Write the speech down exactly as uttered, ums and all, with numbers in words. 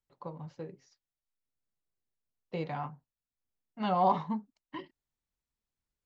¿Cómo se dice? Tira. No.